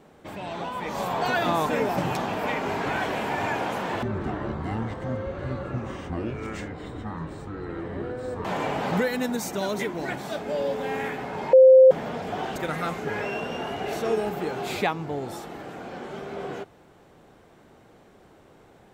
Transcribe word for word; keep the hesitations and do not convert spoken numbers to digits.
Written in the stars it was. It's gonna happen. So obvious. Shambles.